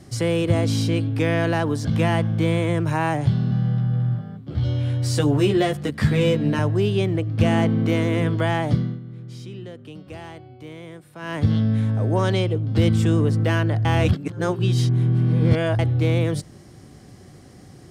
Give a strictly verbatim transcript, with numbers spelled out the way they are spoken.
Say that shit, girl, I was goddamn high. So we left the crib, now we in the goddamn ride. She looking goddamn fine. I wanted a bitch who was down to act. No, we sh- goddamn.